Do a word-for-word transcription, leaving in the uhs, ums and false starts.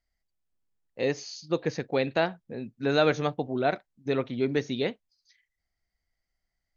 Es lo que se cuenta, eh, es la versión más popular de lo que yo investigué.